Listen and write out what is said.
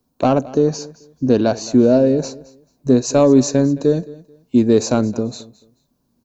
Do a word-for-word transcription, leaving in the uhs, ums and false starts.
partes de las ciudades de São Vicente y de Santos.